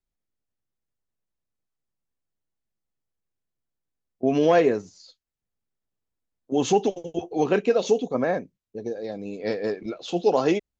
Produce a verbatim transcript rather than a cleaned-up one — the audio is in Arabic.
ومميز. وصوته، وغير كده صوته كمان، يعني آه، آه، لا، صوته رهيب.